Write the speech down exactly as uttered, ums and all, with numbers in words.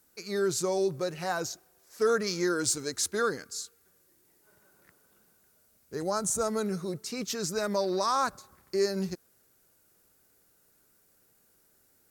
years old but has thirty years of experience. They want someone who teaches them a lot in